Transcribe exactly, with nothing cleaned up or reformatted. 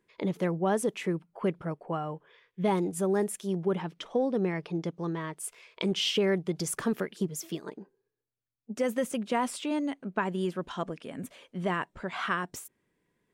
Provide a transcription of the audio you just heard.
And if there was a true quid pro quo, then Zelensky would have told American diplomats and shared the discomfort he was feeling. Does the suggestion by these Republicans that perhaps